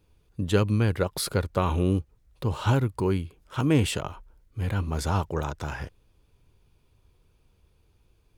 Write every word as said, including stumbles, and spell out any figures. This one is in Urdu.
جب میں رقص کرتا ہوں تو ہر کوئی ہمیشہ میرا مذاق اڑاتا ہے۔